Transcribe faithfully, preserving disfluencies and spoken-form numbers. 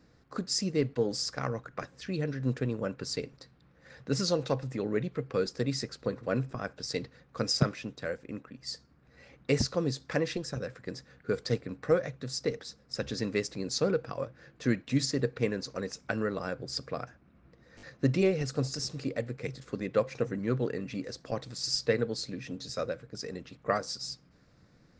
could see their bills skyrocket by three hundred twenty-one percent. This is on top of the already proposed thirty-six point one five percent consumption tariff increase. Eskom is punishing South Africans who have taken proactive steps, such as investing in solar power, to reduce their dependence on its unreliable supply. The D A has consistently advocated for the adoption of renewable energy as part of a sustainable solution to South Africa's energy crisis.